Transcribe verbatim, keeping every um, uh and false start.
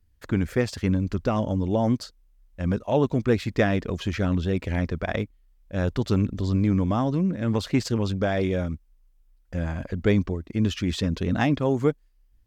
kunnen vestigen in een totaal ander land, en met alle complexiteit over sociale zekerheid erbij, uh, tot, een, tot een nieuw normaal doen. En was, gisteren was ik bij uh, uh, het Brainport Industry Center in Eindhoven.